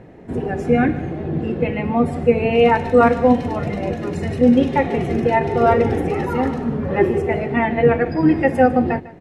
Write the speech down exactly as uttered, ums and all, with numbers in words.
investigación y tenemos que actuar conforme el proceso indica, que es enviar toda la investigación a la Fiscalía General de la República. Se va a contactar